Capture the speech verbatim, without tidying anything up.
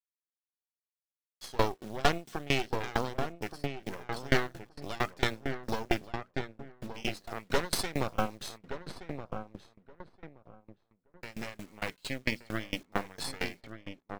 So one for me is Allen. It's, you know, clear, it's locked in, loaded, locked in. These, I'm gonna say Mahomes. I'm gonna say Mahomes. I'm gonna say Mahomes. And then my Q B three, I'm gonna say three. I'm